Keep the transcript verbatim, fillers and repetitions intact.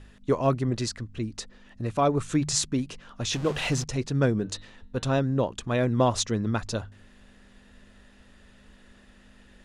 Your argument is complete, and if I were free to speak, I should not hesitate a moment, but I am not my own master in the matter.